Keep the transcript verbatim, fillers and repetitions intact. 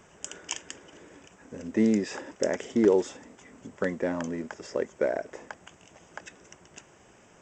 And then these back heels you bring down, leave just like that.